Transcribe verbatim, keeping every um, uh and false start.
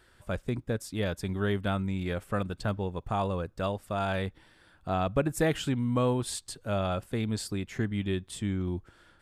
I think that's, yeah, it's engraved on the uh, front of the Temple of Apollo at Delphi. Uh, but it's actually most uh, famously attributed to